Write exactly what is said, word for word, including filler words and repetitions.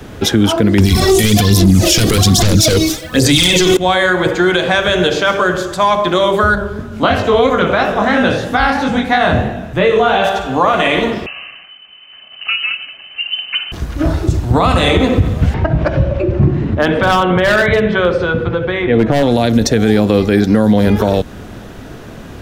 who's going to be the angels and shepherds instead. So as the angel choir withdrew to heaven, the shepherds talked it over. Let's go over to Bethlehem as fast as we can. They left running. Running. And found Mary and Joseph and the baby. Yeah, we call it a live nativity, although they normally involve